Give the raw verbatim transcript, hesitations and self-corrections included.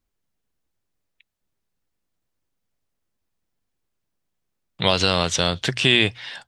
맞아, 맞아. 특히